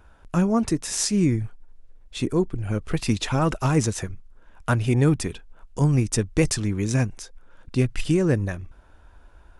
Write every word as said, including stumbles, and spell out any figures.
I wanted to see you." She opened her pretty child eyes at him, and he noted, only to bitterly resent, the appeal in them.